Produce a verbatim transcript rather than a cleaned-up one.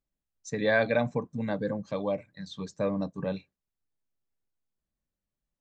Sería gran fortuna ver a un jaguar en su estado natural.